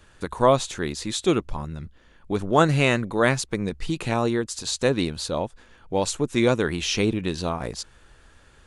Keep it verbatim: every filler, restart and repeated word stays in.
the cross trees, he stood upon them, with one hand grasping the peak halyards to steady himself, whilst with the other he shaded his eyes.